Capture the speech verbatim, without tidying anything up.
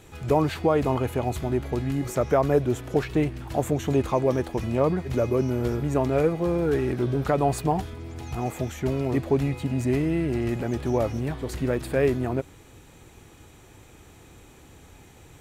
Dans le choix et dans le référencement des produits, ça permet de se projeter en fonction des travaux à mettre au vignoble, de la bonne mise en œuvre et le bon cadencement hein, en fonction des produits utilisés et de la météo à venir sur ce qui va être fait et mis en œuvre.